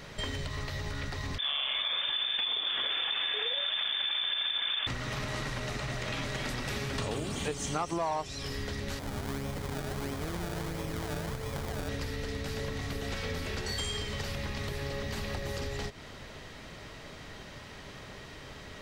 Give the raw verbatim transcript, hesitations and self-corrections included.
Oh, it's not lost.